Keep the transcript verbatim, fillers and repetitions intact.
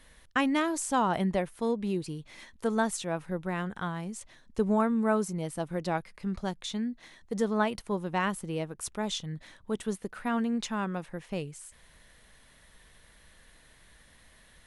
I now saw in their full beauty the luster of her brown eyes, the warm rosiness of her dark complexion, the delightful vivacity of expression which was the crowning charm of her face.